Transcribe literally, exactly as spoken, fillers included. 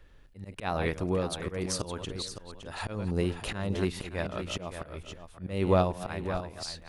In the gallery of the world's great soldiers, the homely, kindly figure of Joffrey may well find place.